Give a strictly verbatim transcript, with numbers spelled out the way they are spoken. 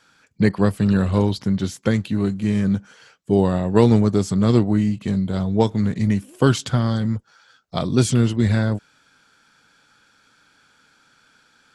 Nick Ruffin, your host, and just thank you again for uh, rolling with us another week, and uh, welcome to any first-time uh, listeners we have.